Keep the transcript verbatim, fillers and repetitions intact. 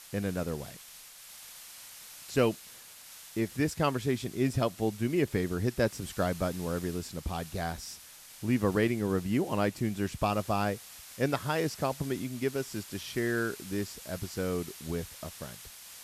in another way. So if this conversation is helpful, do me a favor, hit that subscribe button wherever you listen to podcasts. Leave a rating or review on iTunes or Spotify. And the highest compliment you can give us is to share this episode with a friend.